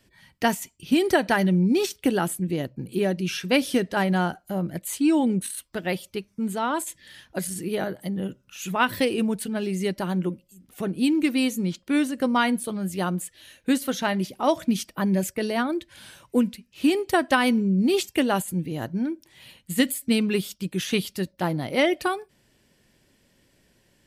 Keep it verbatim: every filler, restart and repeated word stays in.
dass hinter deinem Nicht-Gelassenwerden eher die Schwäche deiner ähm, Erziehungsberechtigten saß. Also es ist eher eine schwache, emotionalisierte Handlung von ihnen gewesen, nicht böse gemeint, sondern sie haben es höchstwahrscheinlich auch nicht anders gelernt. Und hinter deinem Nicht-Gelassenwerden sitzt nämlich die Geschichte deiner Eltern,